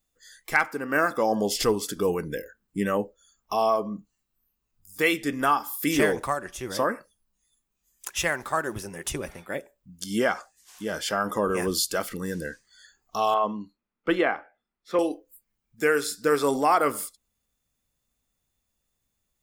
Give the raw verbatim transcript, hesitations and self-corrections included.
Captain America almost chose to go in there, you know? Um, they did not feel... Sharon Carter, too, right? Sorry? Sharon Carter was in there, too, I think, right? Yeah. Yeah, Sharon Carter yeah. was definitely in there. Um, but yeah, so there's there's a lot of